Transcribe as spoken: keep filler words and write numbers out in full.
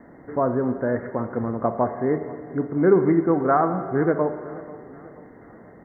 fazer um teste com a câmera no capacete, e o primeiro vídeo que eu gravo, veja o que